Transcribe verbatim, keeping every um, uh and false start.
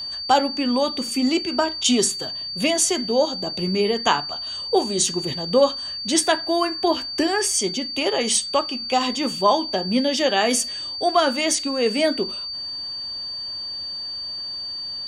para o piloto Felipe Batista, vencedor da primeira etapa. O vice-governador destacou a importância de ter a Stock Car de volta a Minas Gerais, uma vez que o evento